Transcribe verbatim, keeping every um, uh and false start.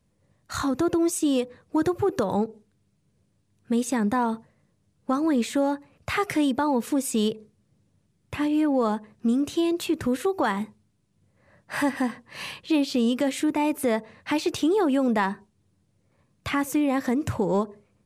好多东西我都不懂。没想到王伟说他可以帮我复习，他约我明天去图书馆。呵呵，认识一个书呆子还是挺有用的。他虽然很土，